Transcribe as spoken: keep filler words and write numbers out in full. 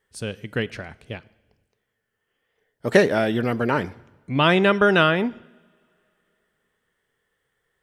It's a, a great track, yeah. Okay, uh, your number nine. My number nine